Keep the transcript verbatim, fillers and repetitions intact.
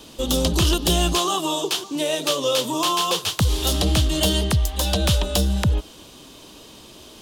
Кружит мне голову, мне голову.